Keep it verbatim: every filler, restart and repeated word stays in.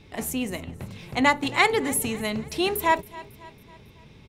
a season. And at the end of the season, teams have